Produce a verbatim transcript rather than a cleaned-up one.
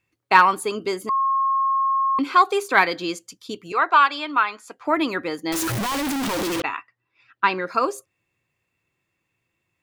balancing business and healthy strategies to keep your body and mind supporting your business rather than holding it back. I'm your host,